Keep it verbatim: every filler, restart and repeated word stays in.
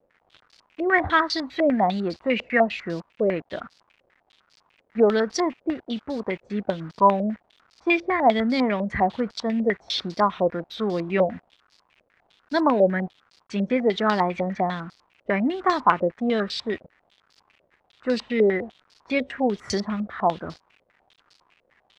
因为它是最难也最需要学会的。有了这第一步的基本功，接下来的内容才会真的起到好的作用。那么我们紧接着就要来讲讲转运大法的第二式，就是接触磁场好的